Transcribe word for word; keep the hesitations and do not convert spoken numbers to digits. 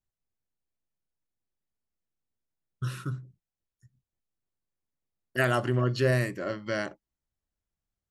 Era la primogenita, vabbè.